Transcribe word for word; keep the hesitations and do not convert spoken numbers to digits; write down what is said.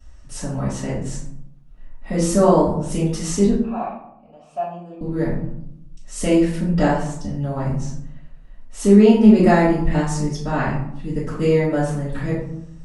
somewhere says. Her soul seemed to sit apart in a sunny little room, safe from dust and noise, serenely regarding passers-by through the clear muslin curtain